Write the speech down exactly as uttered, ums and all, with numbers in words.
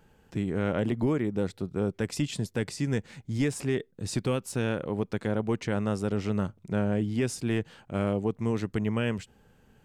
э, аллегории, да, что э, токсичность, токсины, если ситуация вот такая рабочая, она заражена, э, если э, вот мы уже понимаем, что